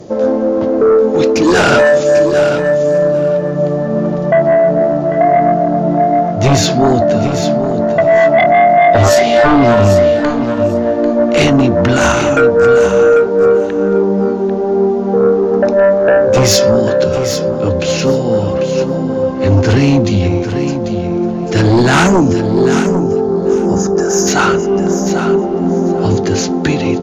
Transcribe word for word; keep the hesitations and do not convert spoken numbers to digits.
with love, love. This water, this water is healing any blood, blood. This water absorbs and radiates the love, the love of the sun, the sun of the spirit.